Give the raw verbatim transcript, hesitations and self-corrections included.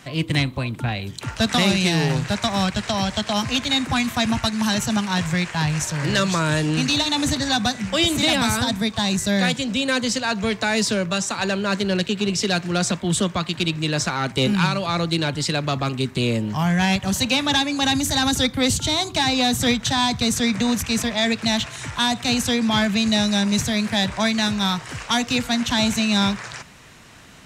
eighty-nine point five. Totoo Thank yan. You. Totoo, totoo, totoo. Ang eighty-nine point five mapagmahal sa mga advertisers. Naman. Hindi lang naman sila, ba o hindi, sila basta advertiser. Kahit hindi natin sila advertiser, basta alam natin na nakikinig sila at mula sa puso pakikinig nila sa atin. Hmm. Araw-araw din natin sila babanggitin. Alright. O sige, maraming maraming salamat Sir Christian, kay uh, Sir Chad, kay Sir Dudes, kay Sir Eric Nash, at kay Sir Marvin ng uh, Mister Incred or ng uh, R K Franchising uh,